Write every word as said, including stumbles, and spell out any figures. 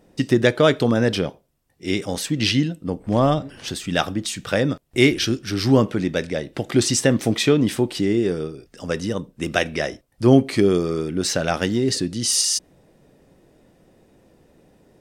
si tu es d'accord avec ton manager. Et ensuite, Gilles, donc moi, je suis l'arbitre suprême et je, je joue un peu les bad guys. Pour que le système fonctionne, il faut qu'il y ait, euh, on va dire, des bad guys. Donc, euh, le salarié se dit...